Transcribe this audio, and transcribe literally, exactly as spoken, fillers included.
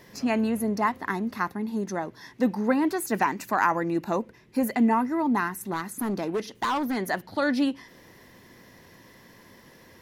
T N News in Depth, I'm Catherine Hadro. The grandest event for our new pope, his inaugural mass last Sunday, which thousands of clergy